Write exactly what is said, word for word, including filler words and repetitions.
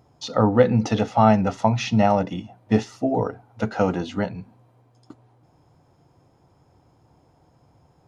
are written to define the functionality before the code is written.